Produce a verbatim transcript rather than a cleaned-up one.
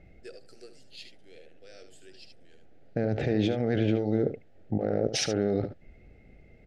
Bir de akıldan hiç çıkmıyor yani. Bayağı bir süre çıkmıyor. Evet, heyecan verici oluyor. Bayağı sarıyordu.